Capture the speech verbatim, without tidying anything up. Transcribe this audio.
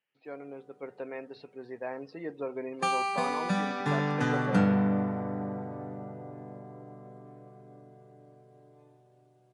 Gestionen el Departament de la Presidència i els organismes autònoms i entitats que depenen.